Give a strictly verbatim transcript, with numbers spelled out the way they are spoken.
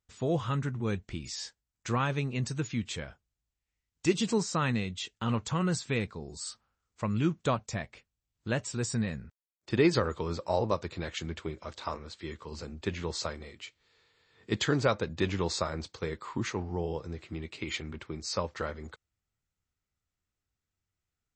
four hundred word piece, driving into the future. Digital signage and autonomous vehicles, from Loop dot tech. Let's listen in. Today's article is all about the connection between autonomous vehicles and digital signage. It turns out that digital signs play a crucial role in the communication between self-driving cars.